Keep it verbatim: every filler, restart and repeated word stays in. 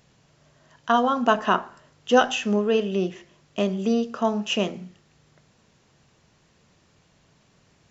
Awang Bakar George Murray Reith and Lee Kong Chian